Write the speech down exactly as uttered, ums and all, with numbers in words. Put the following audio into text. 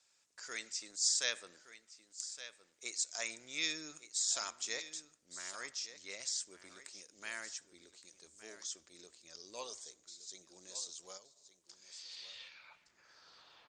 Corinthians seven. Corinthians seven. It's a new it's subject. A new marriage, subject. Yes, we'll be looking at marriage, we'll be looking at divorce, we'll be looking at a lot of things, singleness as well.